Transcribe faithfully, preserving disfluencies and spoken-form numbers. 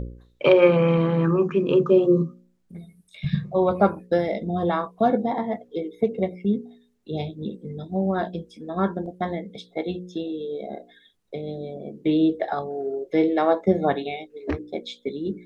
آه ممكن ايه تاني؟ هو طب ما هو العقار بقى الفكرة فيه، يعني ان هو انت النهارده مثلا اشتريتي آه، بيت او فيلا وات ايفر يعني اللي انت هتشتريه.